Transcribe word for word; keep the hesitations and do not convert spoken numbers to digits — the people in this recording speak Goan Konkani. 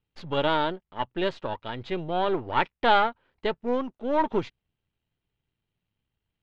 दिसभरान आपल्या स्टॉकांचें मोल वाडटा तें पळोवन कोण खोशी